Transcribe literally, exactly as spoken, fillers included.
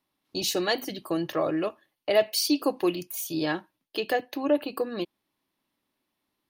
Il suo mezzo di controllo è la psicopolizia che cattura chi commette